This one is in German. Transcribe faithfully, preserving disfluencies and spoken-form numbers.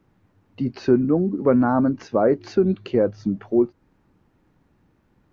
Die Zündung übernahmen zwei Zündkerzen pro